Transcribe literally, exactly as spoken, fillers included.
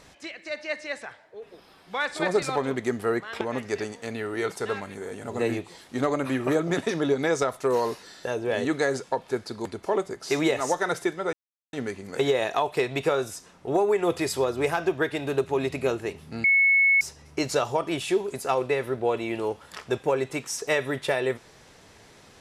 So much about me became very clear. We're not getting any real tether money there. You're not going to be, you're not going to be real millionaires after all. That's right. You guys opted to go to politics. Yes. Now, what kind of statement are you making there? Yeah, okay, because what we noticed was we had to break into the political thing. Mm. It's a hot issue. It's out there, everybody, you know, the politics, every child, every